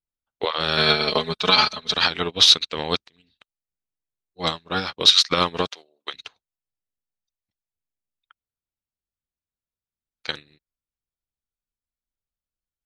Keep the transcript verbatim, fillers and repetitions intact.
وقامت رايحة قامت رايحة قايلة له بص انت موتت مين. وقام رايح باصص لها مراته وبنته. كان